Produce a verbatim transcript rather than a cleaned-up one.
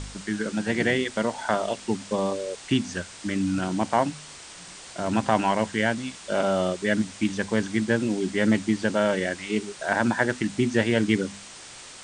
بيبقى مزاجي رايق بروح اطلب آه، بيتزا من مطعم، آه، مطعم اعرفه يعني، آه، بيعمل بيتزا كويس جدا، وبيعمل بيتزا بقى يعني ايه، اهم حاجه في البيتزا هي الجبن.